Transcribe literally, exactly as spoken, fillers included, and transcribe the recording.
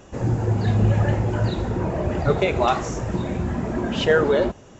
Okay, Glocks. Share with.